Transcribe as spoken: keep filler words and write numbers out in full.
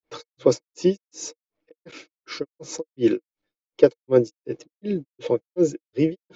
soixante-six F chemin Saint-Ville, quatre-vingt-dix-sept mille deux cent quinze Rivière